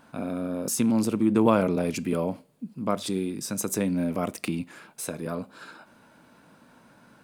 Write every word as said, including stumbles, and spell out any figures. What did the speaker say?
Simon zrobił The Wire dla H B O. Bardziej sensacyjny, wartki serial.